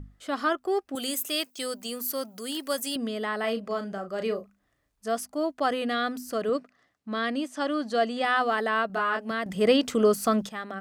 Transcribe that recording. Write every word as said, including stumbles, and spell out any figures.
सहरको पुलिसले त्यो दिउँसो दुई बजी मेलालाई बन्द गऱ्यो, जसको परिणामस्वरूप मानिसहरू जलियावाला बागमा धेरै ठुलो सङ्ख्यामा